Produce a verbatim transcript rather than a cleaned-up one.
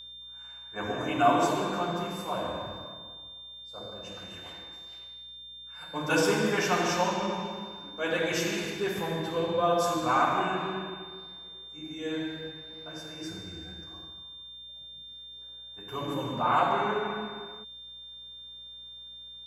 Wer hoch hinaus will, kann tief fallen, sagt ein Sprichwort. Und da sind wir schon schon bei der Geschichte vom Turmbau zu Babel, die wir als Lesung gehört haben. Der Turm von Babel